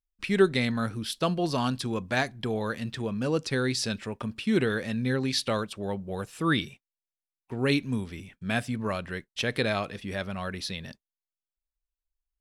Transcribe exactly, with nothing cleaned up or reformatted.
computer gamer who stumbles onto a back door into a military central computer and nearly starts World War Three. Great movie. Matthew Broderick. Check it out if you haven't already seen it.